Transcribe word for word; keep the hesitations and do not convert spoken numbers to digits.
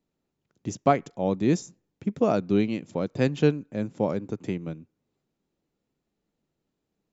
despite all this people are doing it for attention and for entertainment